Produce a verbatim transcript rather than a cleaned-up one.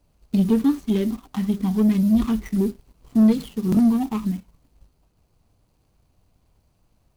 Il devint célèbre avec un remède miraculeux fondé sur l'onguent par mer.